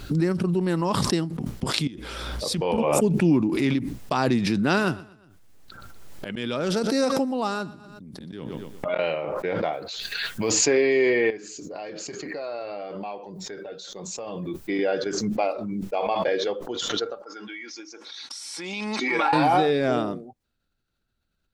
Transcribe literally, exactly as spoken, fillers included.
dentro do menor tempo. Porque se para o futuro ele pare de dar, é melhor eu já ter acumulado, entendeu? É, verdade. Você, aí você fica mal quando você está descansando, que às vezes dá uma bad. Eu, poxa, eu já tá fazendo isso. Sim, mas é...